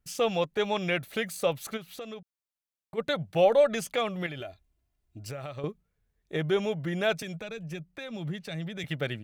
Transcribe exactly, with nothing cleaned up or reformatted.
ସ ମୋତେ ମୋ ନେଟଫ୍ଲିକ୍ସ ସବସ୍କ୍ରିପସନ୍ ଉପରେ ଗୋଟେ ବଡ଼ ଡିସ୍କାଉଣ୍ଟ ମିଳିଲା । ଯାହାହଉ, ଏବେ ମୁଁ ବିନା ଚିନ୍ତାରେ ଯେତେ ମୁଭି ଚାହିଁବି ଦେଖିପାରିବି ।